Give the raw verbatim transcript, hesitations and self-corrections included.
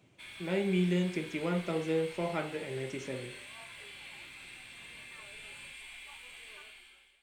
nine million twenty one thousand four hundred and ninety seven